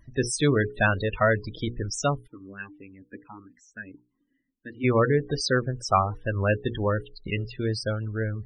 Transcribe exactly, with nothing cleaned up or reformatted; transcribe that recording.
The steward found it hard to keep himself from laughing at the comic sight, but he ordered the servants off and led the dwarf into his own room.